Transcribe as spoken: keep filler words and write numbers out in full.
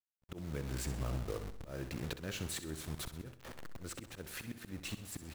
dumm, wenn sie es nicht machen würden, weil die International Series funktioniert und es gibt halt viele, viele Teams, die sich